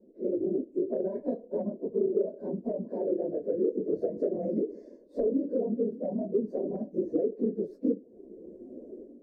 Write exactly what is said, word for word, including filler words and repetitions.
ఇప్పటిదాకా Trump confirm కాలేదన్నట్టు ఇప్పుడు సంచలనం అయింది. Saudi crown prince Mohammed bin Salman is likely to skip